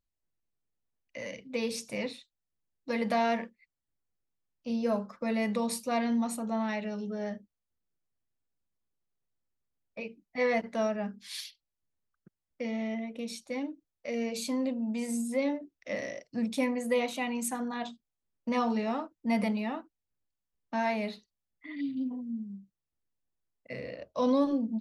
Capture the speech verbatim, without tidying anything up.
e, değiştir. Böyle daha yok. Böyle dostların masadan ayrıldığı. E, evet doğru. E, geçtim. E, şimdi bizim e, ülkemizde yaşayan insanlar ne oluyor? Ne deniyor? Hayır. E, onun